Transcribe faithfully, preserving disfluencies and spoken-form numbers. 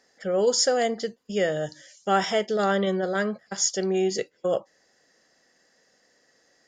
He also ended the year by headlining the Lancaster Music Co-op.